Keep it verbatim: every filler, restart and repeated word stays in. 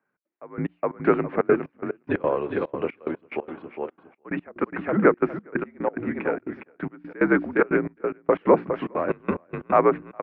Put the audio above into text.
aber nicht aber darin verletzt. Ja, das, ja, das schreibe ich sofort. sofort. Und ich habe das Gefühl gehabt, dass es bei dir genau umgekehrt ist. Du bist sehr, sehr gut darin, verschlossen zu sein, aber